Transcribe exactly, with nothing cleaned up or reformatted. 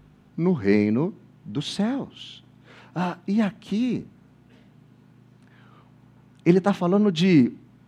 no reino dos céus. Ah, e aqui, ele está falando de